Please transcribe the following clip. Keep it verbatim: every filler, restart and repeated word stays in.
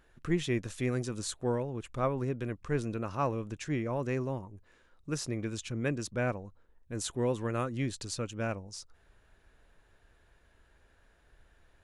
Appreciate the feelings of the squirrel, which probably had been imprisoned in a hollow of the tree all day long, listening to this tremendous battle, and squirrels were not used to such battles.